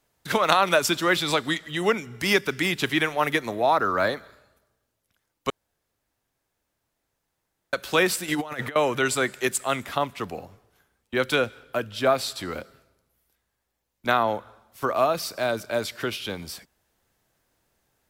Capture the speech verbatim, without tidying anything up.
What's going on in that situation is like we, you wouldn't be at the beach if you didn't want to get in the water, right? But that place that you want to go, there's like, it's uncomfortable. You have to adjust to it. Now, for us as, as Christians,